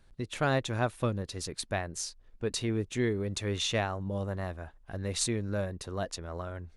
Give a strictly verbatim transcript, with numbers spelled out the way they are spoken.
They tried to have fun at his expense, but he withdrew into his shell more than ever, and they soon learned to let him alone.